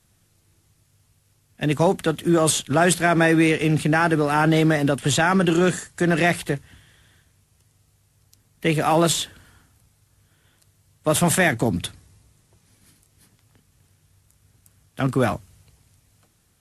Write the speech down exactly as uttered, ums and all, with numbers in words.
En ik hoop dat u als luisteraar mij weer in genade wil aannemen en dat we samen de rug kunnen rechten tegen alles wat van ver komt. Dank u wel.